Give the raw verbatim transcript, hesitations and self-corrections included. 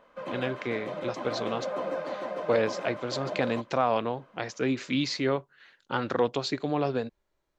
en el que las personas, pues hay personas que han entrado, ¿no? A este edificio, han roto así como las ventanas